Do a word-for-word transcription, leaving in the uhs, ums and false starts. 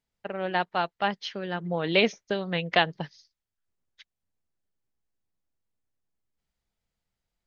La papacho, la molesto, me encanta.